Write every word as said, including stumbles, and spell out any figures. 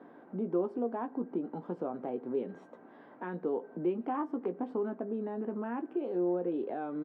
di dos lugar que tem uma gezondheid winst. Então, em caso que a pessoa também não remarque, ori um,